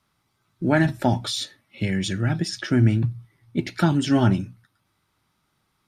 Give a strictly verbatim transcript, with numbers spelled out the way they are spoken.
When a fox hears a rabbit screaming, it comes running.